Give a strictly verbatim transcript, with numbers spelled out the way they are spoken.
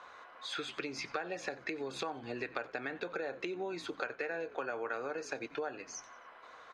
Sus principales activos son el departamento creativo y su cartera de colaboradores habituales.